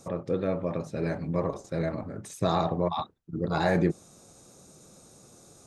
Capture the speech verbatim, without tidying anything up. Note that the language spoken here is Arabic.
تقول لها بره السلام، بره السلام، الساعة أربعة العادي.